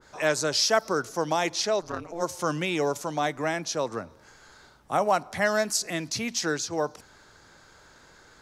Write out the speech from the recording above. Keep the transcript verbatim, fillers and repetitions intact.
as a shepherd for my children or for me or for my grandchildren. I want parents and teachers who are